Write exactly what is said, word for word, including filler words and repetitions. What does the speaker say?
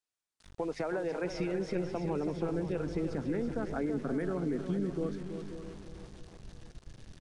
Cuando se habla de residencia no estamos hablando solamente de residencias médicas, hay enfermeros, químicos.